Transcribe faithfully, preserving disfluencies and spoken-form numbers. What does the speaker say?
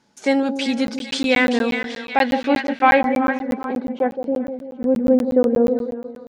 Then repeated piano by the first violins with interjecting woodwind solos.